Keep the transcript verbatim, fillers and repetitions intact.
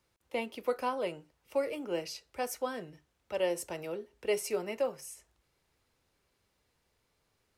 Thank you for calling. For English, press one. Para español, presione dos.